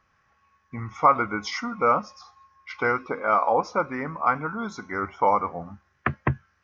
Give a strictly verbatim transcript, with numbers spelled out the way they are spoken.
Im Falle des Schülers stellte er außerdem eine Lösegeldforderung.